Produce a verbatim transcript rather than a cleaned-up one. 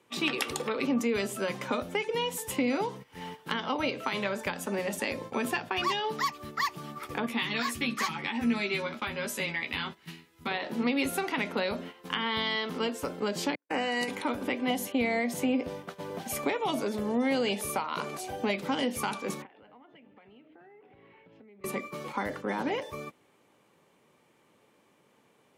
Actually, what we can do is the coat thickness too. Uh, oh wait, Findo's got something to say. What's that, Findo? Okay, I don't speak dog. I have no idea what Findo's saying right now, but maybe it's some kind of clue. Um, let's let's check the coat thickness here. See, Squibbles is really soft, like probably the softest pet, like, almost like bunny fur. So maybe it's like part rabbit.